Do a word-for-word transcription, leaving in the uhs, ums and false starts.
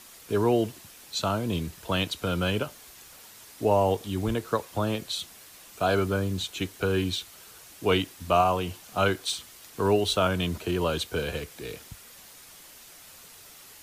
They're all sown in plants per metre, while your winter crop plants, faba beans, chickpeas, wheat, barley, oats, are all sown in kilos per hectare.